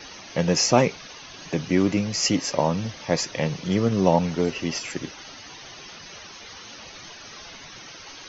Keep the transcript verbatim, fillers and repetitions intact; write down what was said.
and the site the building sits on has an even longer history.